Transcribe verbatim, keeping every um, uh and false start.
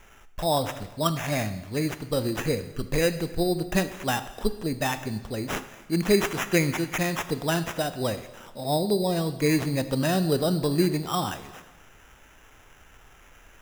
paused with one hand raised above his head, prepared to pull the tent flap quickly back in place in case the stranger chanced to glance that way, all the while gazing at the man with unbelieving eyes.